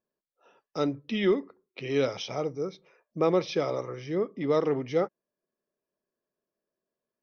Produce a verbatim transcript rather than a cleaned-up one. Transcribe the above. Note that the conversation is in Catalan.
Antíoc, que era a Sardes, va marxar a la regió i va rebutjar Antioco.